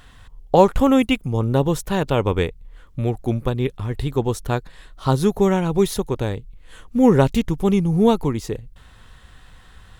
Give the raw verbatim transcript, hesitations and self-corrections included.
অৰ্থনৈতিক মন্দাৱস্থা এটাৰ বাবে মোৰ কোম্পানীৰ আৰ্থিক অৱস্থাক সাজু কৰাৰ আৱশ্যকতাই মোৰ ৰাতি টোপনি নোহোৱা কৰিছে।